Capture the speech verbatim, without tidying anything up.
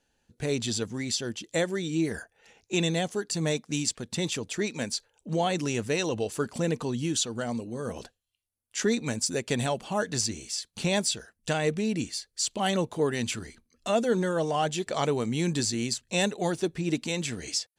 pages of research every year in an effort to make these potential treatments widely available for clinical use around the world. Treatments that can help heart disease, cancer, diabetes, spinal cord injury, other neurologic autoimmune disease, and orthopedic injuries.